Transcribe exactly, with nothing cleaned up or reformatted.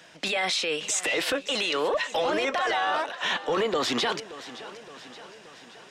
Bien chez Steph et Léo, on n'est pas là. On est dans une jardin.